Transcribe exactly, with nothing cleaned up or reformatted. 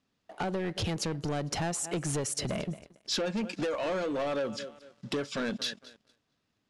other cancer blood tests exist today? So I think there are a lot of different